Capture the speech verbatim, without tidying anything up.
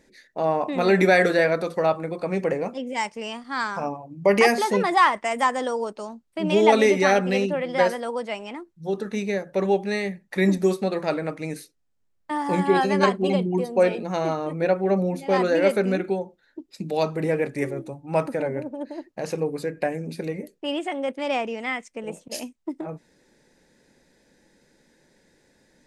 मतलब हम्म। डिवाइड हो जाएगा तो थोड़ा अपने को कम ही पड़ेगा। एग्जैक्टली exactly, हाँ। हाँ बट और यार प्लस सुन, मजा आता है ज्यादा लोग हो तो, फिर मेरी वो वाले लगेज यार उठाने के लिए भी नहीं, थोड़े ज्यादा बेस्ट, लोग हो जाएंगे ना। वो तो ठीक है पर वो अपने क्रिंज दोस्त मत उठा लेना प्लीज। उनकी वजह हाँ, से मैं मेरा बात नहीं पूरा करती मूड उनसे। स्पॉइल, हाँ मेरा पूरा मूड मैं स्पॉइल बात हो नहीं जाएगा फिर करती। मेरे को। बहुत बढ़िया करती है फिर तो मत कर अगर ऐसे लोगों से टाइम से लेके। तेरी संगत में रह रही हूँ ना आजकल, तो इसलिए। अब